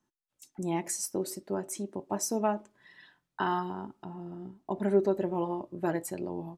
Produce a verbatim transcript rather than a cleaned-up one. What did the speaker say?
nějak se s tou situací popasovat a opravdu to trvalo velice dlouho.